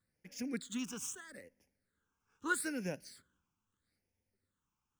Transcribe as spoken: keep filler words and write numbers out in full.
in which Jesus said it. Listen to this.